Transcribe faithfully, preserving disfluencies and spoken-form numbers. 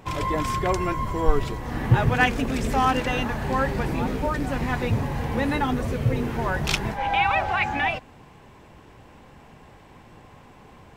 against government coercion. Uh, what I think we saw today in the court was the importance of having women on the Supreme Court. It was like night.